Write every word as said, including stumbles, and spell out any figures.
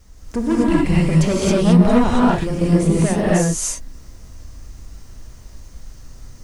The woodpecker had taken no part in these affairs.